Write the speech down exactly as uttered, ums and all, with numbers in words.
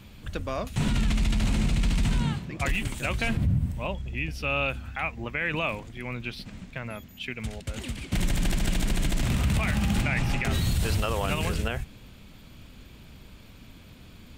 Above. Are you okay? Well, he's uh out very low. If you want to just kind of shoot him a little bit. Fire! Nice, you got him. There's another one, another isn't one? there?